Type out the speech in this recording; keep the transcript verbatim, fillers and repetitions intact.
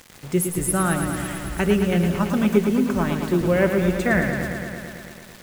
This design, adding an automated incline to wherever you turn,